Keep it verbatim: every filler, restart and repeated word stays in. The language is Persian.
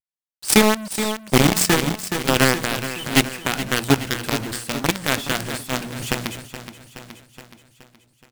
پلیس داره در یک بعد از ظهر تابستانی در شهرستان موشهیش